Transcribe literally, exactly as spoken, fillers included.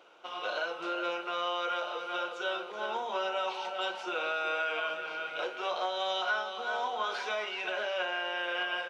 هب لنا رأفتك ورحمتك ودعاءه وخيره